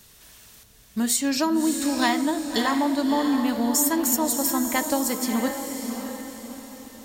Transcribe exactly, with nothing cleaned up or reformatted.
Monsieur Jean-Louis Touraine, l'amendement numéro cinq cent soixante-quatorze est-il retiré ?